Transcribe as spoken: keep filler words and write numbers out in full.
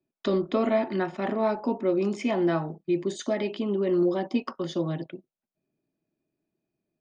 Tontorra Nafarroako probintzian dago, Gipuzkoarekin duen mugatik oso gertu.